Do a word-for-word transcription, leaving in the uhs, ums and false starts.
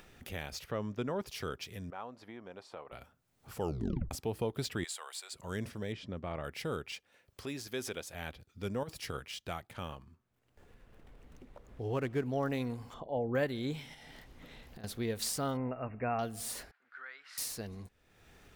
Cast from the North Church in Mounds View, Minnesota. For gospel-focused resources or information about our church, please visit us at the north church dot com. Well, what a good morning already, as we have sung of God's grace and